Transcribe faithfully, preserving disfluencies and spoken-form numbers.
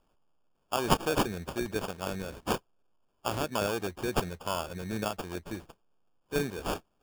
I was cursing in two different I knows. I had my older kids in the car and I knew not to repeat. Doing this,